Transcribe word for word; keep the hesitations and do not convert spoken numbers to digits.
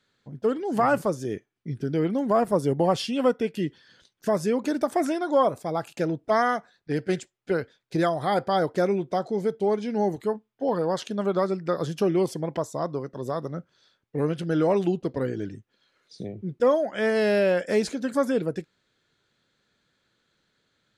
Então ele não vai fazer, entendeu? Ele não vai fazer. O Borrachinha vai ter que fazer o que ele tá fazendo agora. Falar que quer lutar, de repente criar um hype. Ah, eu quero lutar com o Vettori de novo. Que eu, porra, eu acho que na verdade a gente olhou semana passada, ou retrasada, né? Provavelmente a melhor luta pra ele ali. Sim. Então, é, é isso que ele tem que fazer. Ele vai ter que